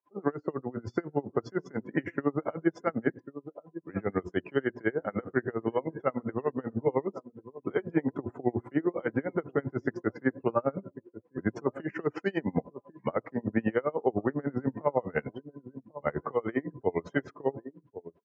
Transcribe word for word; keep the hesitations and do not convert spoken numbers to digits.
wrestled with several persistent issues at the summit, regional security and Africa's long-term development goals, pledging to fulfill Agenda twenty sixty-three plan with its official theme, marking the year of women's empowerment. My colleague, Paul Cisco,